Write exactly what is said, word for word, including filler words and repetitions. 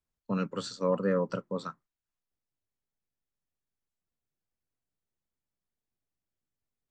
con el procesador de otra cosa.